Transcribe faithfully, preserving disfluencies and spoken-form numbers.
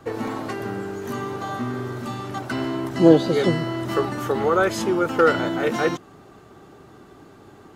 Yeah, from from what I see with her, I. I, I